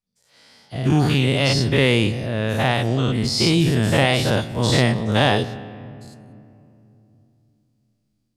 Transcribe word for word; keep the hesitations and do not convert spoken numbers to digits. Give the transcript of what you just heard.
Doe U S B vijfhonderdzevenenvijftig procent uit.